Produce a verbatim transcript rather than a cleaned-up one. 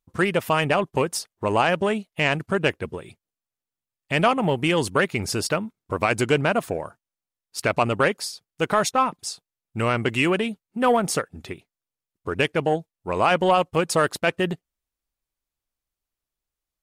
predefined outputs reliably and predictably. An automobile's braking system provides a good metaphor. Step on the brakes, the car stops. No ambiguity, no uncertainty. Predictable, reliable outputs are expected